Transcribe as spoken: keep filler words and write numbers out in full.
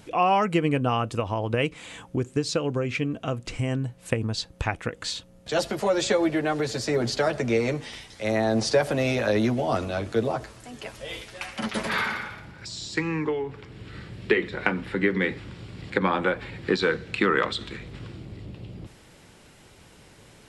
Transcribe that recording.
are giving a nod to the holiday with this celebration of ten famous Patricks. Just before the show, we drew numbers to see who would start the game. And Stephanie, uh, you won. Uh, good luck. Thank you. A single data, and forgive me, Commander, is a curiosity.